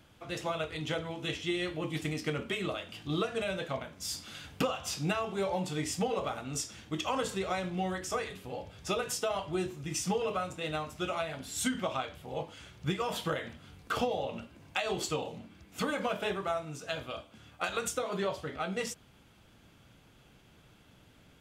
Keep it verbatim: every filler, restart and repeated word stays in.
This lineup in general this year, what do you think it's going to be like? Let me know in the comments. But now we are on to the smaller bands, which honestly I am more excited for. So let's start with the smaller bands they announced that I am super hyped for. The Offspring, Korn, Alestorm. Three of my favourite bands ever. Uh, let's start with The Offspring. I missed